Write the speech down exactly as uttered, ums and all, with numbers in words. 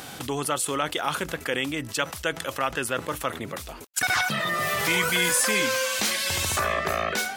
दो हज़ार सोलह के आखिर तक करेंगे, जब तक अफरात ज़र पर फर्क नहीं पड़ता। बीबीसी